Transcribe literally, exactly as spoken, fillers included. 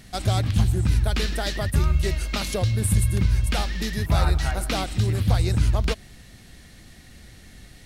God give him, cause them type of thinking. Mash up the system, stop the dividing, and start unifying.